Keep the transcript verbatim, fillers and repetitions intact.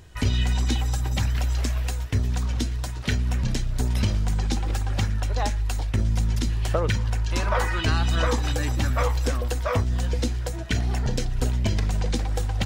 Okay. Animals were not hurt in the making of this film.